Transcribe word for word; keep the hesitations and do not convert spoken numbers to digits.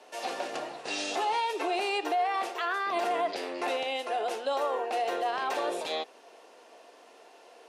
When we met, I had been alone and I was